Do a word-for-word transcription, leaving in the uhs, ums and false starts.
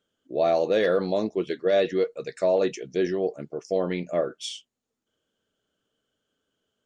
While there, Monk was a graduate of the College of Visual and Performing Arts.